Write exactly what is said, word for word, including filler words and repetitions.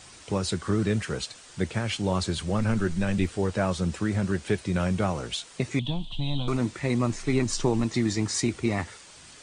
Plus accrued interest, the cash loss is one hundred ninety-four thousand three hundred fifty-nine dollars. If you don't clear loan and pay monthly installment using C P F,